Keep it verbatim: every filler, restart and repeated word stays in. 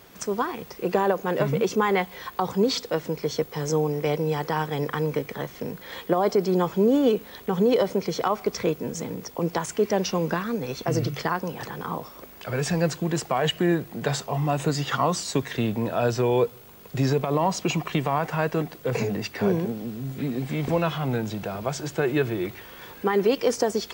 zu weit. Egal, ob man öffentlich, ich meine, auch nicht öffentliche Personen werden ja darin angegriffen. Leute, die noch nie, noch nie öffentlich aufgetreten sind. Und das geht dann schon gar nicht. Also die klagen ja dann auch. Aber das ist ein ganz gutes Beispiel, das auch mal für sich rauszukriegen. Also diese Balance zwischen Privatheit und Öffentlichkeit. Mhm. Wie, wie, wonach handeln Sie da? Was ist da Ihr Weg? Mein Weg ist, dass ich